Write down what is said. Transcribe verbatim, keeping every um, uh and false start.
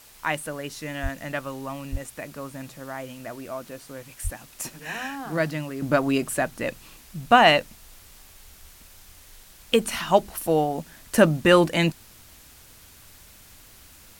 isolation and of aloneness that goes into writing that we all just sort of accept yeah. grudgingly, but we accept it. But it's helpful to build in